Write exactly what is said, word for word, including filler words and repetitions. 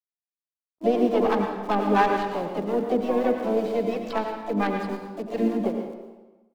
Weniger als zwei Jahre später wurde die Europäische Wirtschaftsgemeinschaft gegründet.